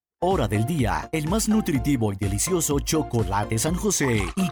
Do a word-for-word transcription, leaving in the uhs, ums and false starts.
Hora del día, el más nutritivo y delicioso chocolate San José. Y